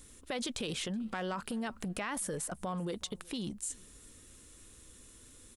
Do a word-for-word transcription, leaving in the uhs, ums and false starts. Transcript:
vegetation by locking up the gases upon which it feeds.